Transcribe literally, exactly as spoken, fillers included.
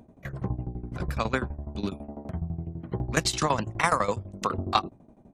the color blue. Let's draw an arrow for up.